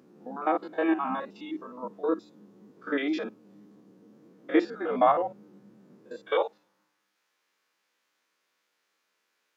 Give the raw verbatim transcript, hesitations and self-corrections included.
We're not dependent on I T for reports creation. Basically, the model is built